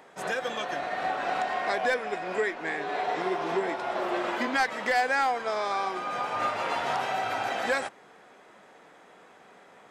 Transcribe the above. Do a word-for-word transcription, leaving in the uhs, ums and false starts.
How's Devin looking? Uh, Devin looking great, man. He's looking great. He knocked the guy down. Uh, just